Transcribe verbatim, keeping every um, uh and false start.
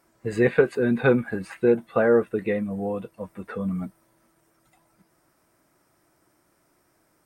His efforts earned him his third Player of the Game award of the tournament.